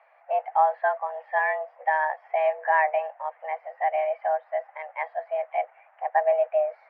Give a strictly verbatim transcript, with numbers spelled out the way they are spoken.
It also concerns the safeguarding of necessary resources and associated capabilities.